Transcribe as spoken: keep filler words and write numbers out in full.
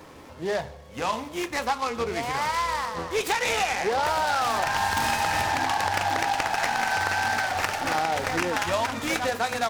예. 연기 대상을 노리고 계시는 예. 이찬희! 예. 아, 연기 대상이라고